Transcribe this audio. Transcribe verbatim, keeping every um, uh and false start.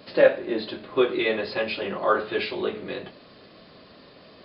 Step is to put in essentially an artificial ligament.